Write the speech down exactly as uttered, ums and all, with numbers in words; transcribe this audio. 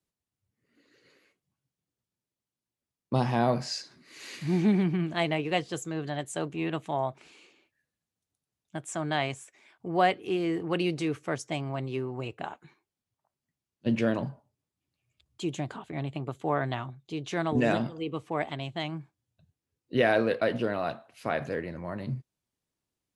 My house. I know, you guys just moved and it's so beautiful. That's so nice. What is what do you do first thing when you wake up? A journal. Do you drink coffee or anything before or no? Do you journal No. literally before anything? Yeah, I li I journal at five thirty in the morning.